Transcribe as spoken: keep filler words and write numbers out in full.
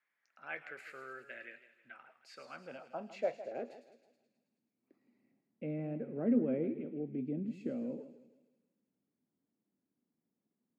I prefer that it not. So I'm going to uncheck that. And right away, it will begin to show